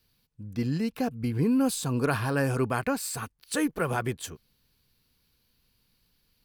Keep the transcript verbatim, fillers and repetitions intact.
दिल्लीका विभिन्न सङ्ग्रहालयहरूबाट साँच्चै प्रभावित छु।